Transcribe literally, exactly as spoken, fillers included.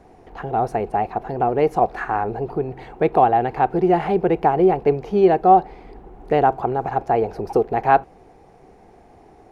ทางเราใส่ใจครับทางเราได้สอบถามทั้งคุณไว้ก่อนแล้วนะครับเพื่อที่จะให้บริการได้อย่างเต็มที่แล้วก็ได้รับความน่าประทับใจอย่างสูงสุดนะครับ